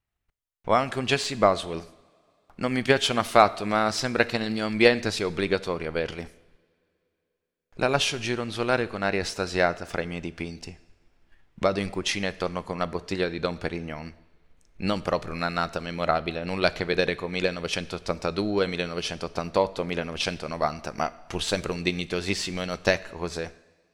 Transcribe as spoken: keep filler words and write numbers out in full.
Ho anche un Jesse Baswell. Non mi piacciono affatto, ma sembra che nel mio ambiente sia obbligatorio averli. La lascio gironzolare con aria estasiata fra i miei dipinti. Vado in cucina e torno con una bottiglia di Dom Pérignon. Non proprio un'annata memorabile, nulla a che vedere con millenovecentottantadue, millenovecentottantotto, millenovecentonovanta, ma pur sempre un dignitosissimo Enoteck José.